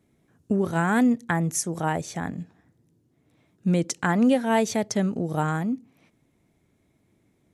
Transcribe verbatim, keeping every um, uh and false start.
Uran anzureichern. Mit angereichertem Uran